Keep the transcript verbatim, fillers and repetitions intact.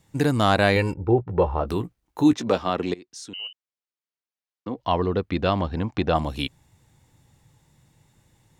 രവീന്ദ്രനാരായൺ ഭൂപ് ബഹാദൂർ കൂച്ച് ബെഹാറിലെ സുനിതി ആയിരുന്നു അവളുടെ പിതാമഹനും പിതാമഹിയും.